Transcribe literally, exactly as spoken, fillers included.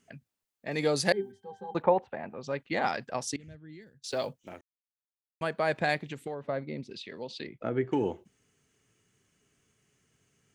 And he goes, hey, we still sell the Colts fans. I was like, yeah, I'll see him every year. So I might buy a package of four or five games this year. We'll see. That'd be cool.